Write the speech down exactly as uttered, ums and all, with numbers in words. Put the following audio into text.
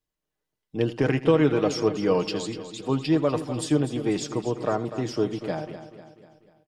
Nel territorio della sua diocesi svolgeva la funzione di vescovo tramite i suoi vicari.